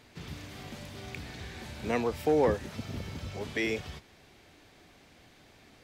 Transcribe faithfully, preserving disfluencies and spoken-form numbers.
Number four would be